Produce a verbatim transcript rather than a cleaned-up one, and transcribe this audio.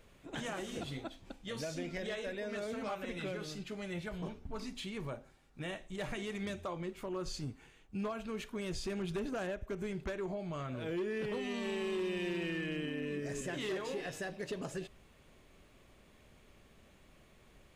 E aí, gente, e, eu senti, e aí ele começou uma energia, eu senti uma energia muito positiva, né? E aí ele mentalmente falou assim: nós nos conhecemos desde a época do Império Romano. Essa época, eu... essa época tinha bastante.